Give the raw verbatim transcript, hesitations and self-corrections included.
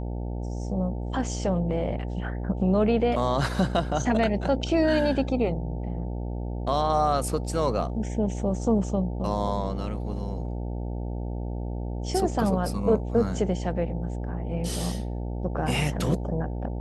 そのパッションでノリで喋ると急にできるようになるみたいな。ああ、そっちの方が。そうそうそうそう。ああ、なるほど。しゅんさんは ど, どっちで喋りますか、はい、英語とか喋ってなったら。